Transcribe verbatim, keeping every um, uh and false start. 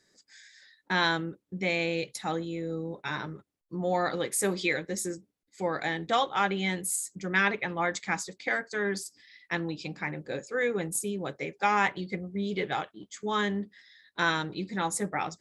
Um, they tell you um, more like, so here, this is for an adult audience, dramatic and large cast of characters, and we can kind of go through and see what they've got. You can read about each one. Um, you can also browse